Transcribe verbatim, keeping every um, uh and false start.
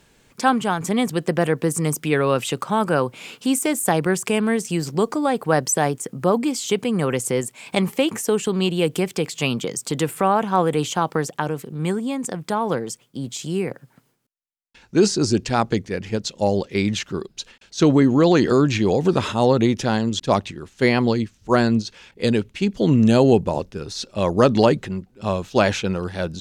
Tom Johnson is with the Better Business Bureau of Chicago. He says cyber scammers use lookalike websites, bogus shipping notices, and fake social media gift exchanges to defraud holiday shoppers out of millions of dollars each year. This is a topic that hits all age groups. So we really urge you over the holiday times, talk to your family, friends, and if people know about this, a red light can uh, flash in their heads.